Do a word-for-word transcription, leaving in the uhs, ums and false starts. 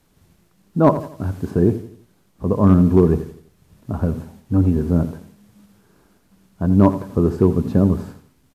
Not, I have to say, for the honour and glory. I have no need of that. And not for the silver chalice.